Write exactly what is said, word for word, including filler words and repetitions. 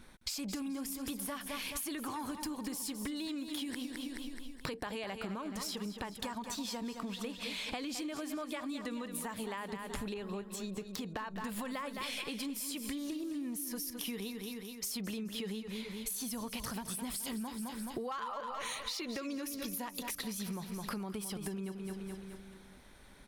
Chez Domino's Pizza, c'est le grand retour de Sublime Curry. Préparée à la commande sur une pâte garantie jamais congelée, elle est généreusement garnie de mozzarella, de poulet rôti, de kebab, de volaille et d'une sublime sauce curry. Sublime Curry, six euros quatre-vingt-dix-neuf seulement. Waouh! Chez Domino's Pizza exclusivement, commandé sur Domino.